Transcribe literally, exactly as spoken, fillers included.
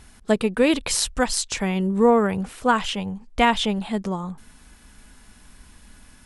like a great express train roaring, flashing, dashing headlong.